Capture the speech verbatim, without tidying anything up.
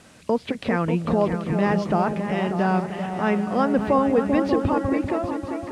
Ulster County called Mastock, and uh, I'm on the phone with Vincent Paprika.